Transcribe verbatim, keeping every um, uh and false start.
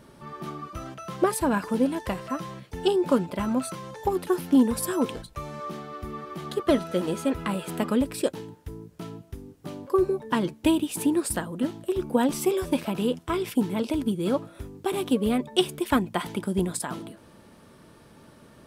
Más abajo de la caja encontramos otros dinosaurios que pertenecen a esta colección, como Alterizinosaurio, el cual se los dejaré al final del video para que vean este fantástico dinosaurio.